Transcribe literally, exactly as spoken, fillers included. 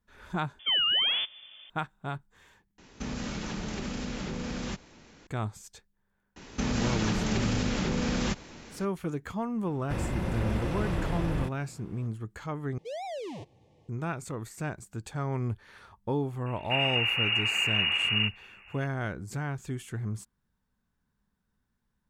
Ha. Ha ha. Gust. So for the convalescent then, the word convalescent means recovering, and that sort of sets the tone overall for this section, where Zarathustra himself